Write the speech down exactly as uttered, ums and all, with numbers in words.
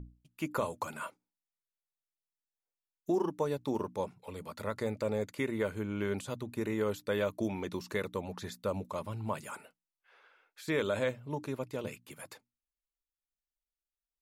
Kaikki kaukana. Urpo ja Turpo olivat rakentaneet kirjahyllyyn satukirjoista ja kummituskertomuksista mukavan majan. Siellä he lukivat ja leikkivät.